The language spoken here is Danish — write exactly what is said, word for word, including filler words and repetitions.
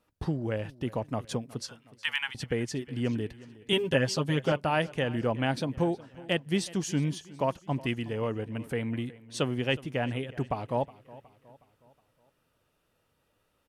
Puh, det er godt nok tungt for tiden. Det vender vi tilbage til lige om lidt. Inden da, så vil jeg gøre dig, kan jeg lytte opmærksom på, at hvis du synes godt om det, vi laver i Redman Family, så vil vi rigtig gerne have, at du bakker op.